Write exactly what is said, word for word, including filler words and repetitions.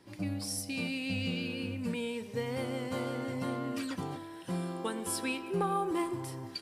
You see me then, one sweet moment